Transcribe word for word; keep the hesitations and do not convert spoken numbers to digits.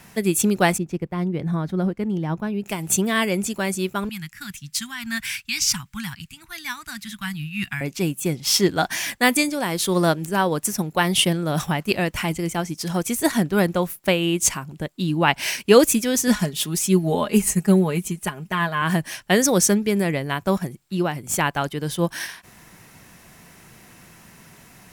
自己亲密关系这个单元哈，除了会跟你聊关于感情啊、人际关系方面的课题之外呢，也少不了一定会聊的就是关于育儿这件事了。那今天就来说了，你知道我自从官宣了怀第二胎这个消息之后，其实很多人都非常的意外，尤其就是很熟悉我，一直跟我一起长大啦，很反正是我身边的人啦，都很意外、很吓到，觉得说